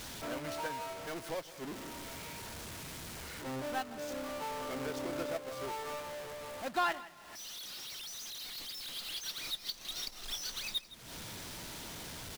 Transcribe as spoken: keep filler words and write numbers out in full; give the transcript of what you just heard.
É um instante, é um fósforo. Vamos. Vamos, a segunda já passou. Agora!